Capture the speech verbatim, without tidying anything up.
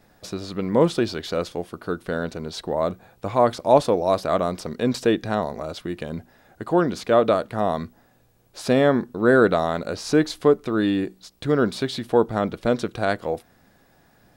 This has been mostly successful for Kirk Ferentz and his squad. The Hawks also lost out on some in-state talent last weekend. According to Scout dot com, Sam Raridon, a six foot three, two hundred sixty-four pound defensive tackle,